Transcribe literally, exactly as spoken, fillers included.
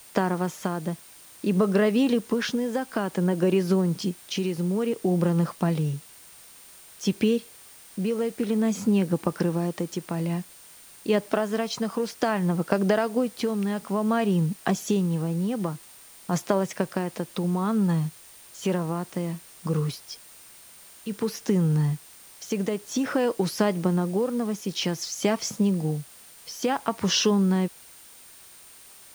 старого сада, и багровели пышные закаты на горизонте через море убранных полей. Теперь белая пелена снега покрывает эти поля, и от прозрачно-хрустального, как дорогой темный аквамарин осеннего неба, осталась какая-то туманная, сероватая грусть. И пустынная, всегда тихая усадьба Нагорного сейчас вся в снегу, вся опушенная